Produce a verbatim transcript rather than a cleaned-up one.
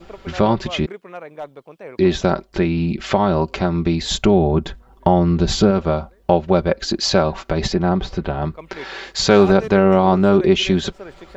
advantage is that the file can be stored on the server of WebEx itself, based in Amsterdam, so that there are no issues